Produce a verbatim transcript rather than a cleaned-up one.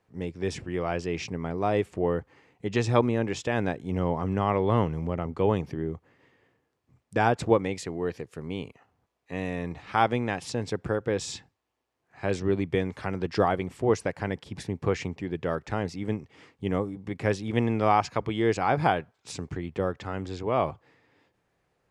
make this realization in my life, or it just helped me understand that, you know, I'm not alone in what I'm going through. That's what makes it worth it for me. And having that sense of purpose has really been kind of the driving force that kind of keeps me pushing through the dark times. Even, you know, because even in the last couple of years, I've had some pretty dark times as well.